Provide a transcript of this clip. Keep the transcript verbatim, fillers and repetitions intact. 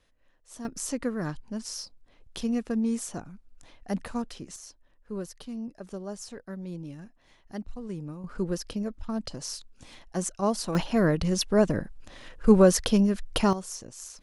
Sampsigeratnus, king of Emesa, and Cotys, who was king of the Lesser Armenia, and Polemo, who was king of Pontus, as also Herod his brother, who was king of Chalcis.